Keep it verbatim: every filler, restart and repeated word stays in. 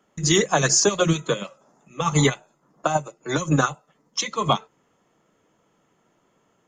Dédié à la sœur de l'auteur, Maria Pavlovna Tchekhova.